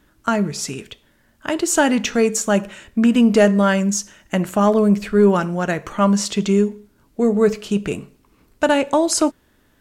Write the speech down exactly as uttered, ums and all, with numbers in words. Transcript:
I received. I decided traits like meeting deadlines and following through on what I promised to do were worth keeping. But I also